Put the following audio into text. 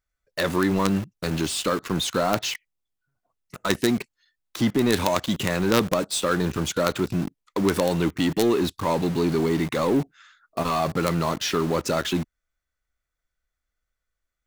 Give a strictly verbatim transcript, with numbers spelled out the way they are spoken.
everyone and just start from scratch. I think keeping it Hockey Canada, but starting from scratch with with all new people is probably the way to go. Uh, but I'm not sure what's actually